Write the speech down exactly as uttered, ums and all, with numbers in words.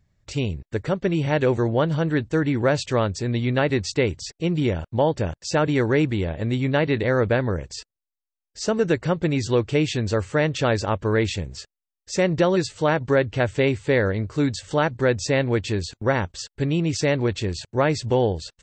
The company had over one hundred thirty restaurants in the United States, India, Malta, Saudi Arabia and the United Arab Emirates. Some of the company's locations are franchise operations. Sandella's Flatbread Café fare includes flatbread sandwiches, wraps, panini sandwiches, rice bowls,